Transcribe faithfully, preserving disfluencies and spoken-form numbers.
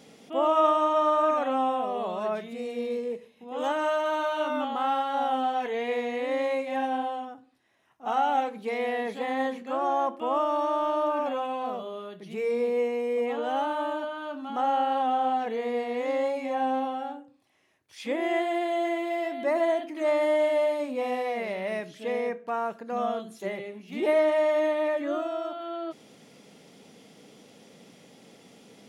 породила Мария, а где же го породила Мария? Przy Betlejem, przy pachnącym zielu.